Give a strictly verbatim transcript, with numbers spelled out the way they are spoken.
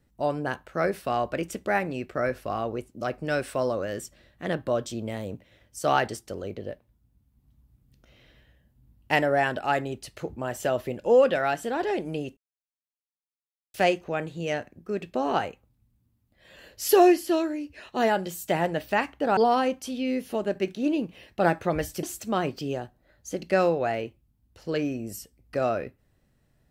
on that profile, but it's a brand new profile with like no followers and a bodgy name. So I just deleted it. And around, I need to put myself in order, I said, I don't need fake one here. Goodbye. So sorry. I understand the fact that I lied to you for the beginning, but I promised to, my dear. I said, go away. Please go.